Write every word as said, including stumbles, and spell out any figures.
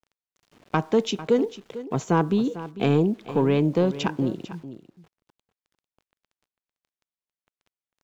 butter chicken, wasabi, and coriander chutney.